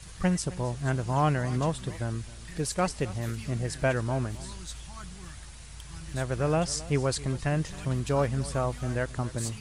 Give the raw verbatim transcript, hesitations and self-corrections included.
principle, and of honor in most of them disgusted him in his better moments. Nevertheless, he was content to enjoy himself in their company.